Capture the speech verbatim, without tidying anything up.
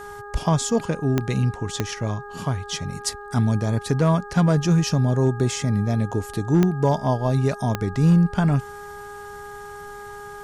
پاسخ او به این پرسش را خواهید شنید. اما در ابتدا توجه شما رو به شنیدن گفتگو با آقای عابدین پناه